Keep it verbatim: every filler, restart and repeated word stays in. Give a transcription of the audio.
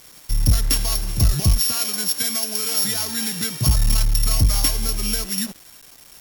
Stand on with us. See, I really been popping my on a whole nother level. You